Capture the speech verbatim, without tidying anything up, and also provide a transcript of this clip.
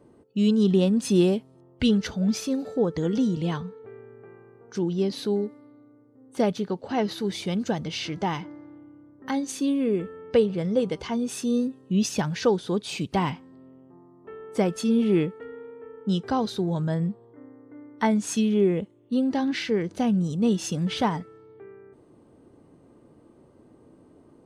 与你连结，并重新获得力量。主耶稣，在这个快速旋转的时代，安息日被人类的贪心与享受所取代。在今日，你告诉我们，安息日应当是在你内行善。